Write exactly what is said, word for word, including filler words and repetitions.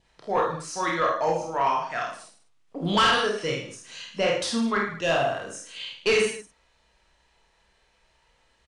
important for your overall health. One of the things that turmeric does is